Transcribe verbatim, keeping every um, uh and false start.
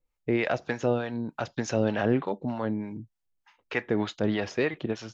Eh, ¿has pensado en, has pensado en algo como en qué te gustaría hacer? ¿Quieres